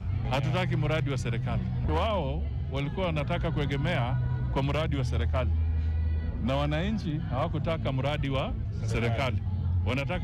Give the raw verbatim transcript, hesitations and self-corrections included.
Hatutaki mradi wa serikali. Wao walikuwa wanataka kuegemea kwa mradi wa serikali, na wananchi hawakutaka mradi wa serikali. Wanataka